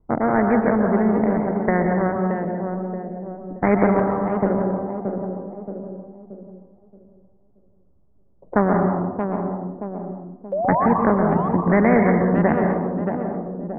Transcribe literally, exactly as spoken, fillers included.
جزء مدرين حتى أيضا طبعا طبعا أكيد طبعا ده لازم ده